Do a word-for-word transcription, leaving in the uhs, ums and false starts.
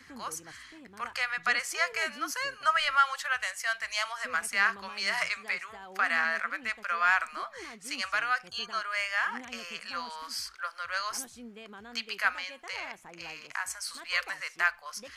porque me parecía que, no sé, no me llamaba mucho la atención. Teníamos demasiadas comidas en Perú para de repente probar, ¿no? Sin embargo, aquí en Noruega, eh, los, los noruegos típicamente eh, hacen sus viernes de tacos.